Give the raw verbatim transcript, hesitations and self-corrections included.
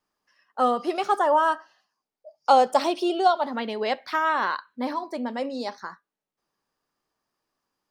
เออพี่ไม่เข้าใจว่าเออจะให้พี่เลือกมันทำไมในเว็บถ้าในห้องจริงมันไม่มีอะค่ะ